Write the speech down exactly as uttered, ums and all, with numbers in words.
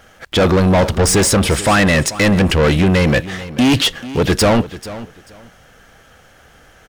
juggling multiple systems for finance, inventory, you name it, each with its own